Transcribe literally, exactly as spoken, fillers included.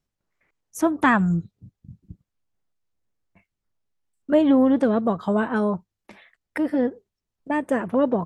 ส้มตำไม่รู้รู้แต่ว่าบอกเขาว่าเอาก็คือน่าจะเพราะว่าบอก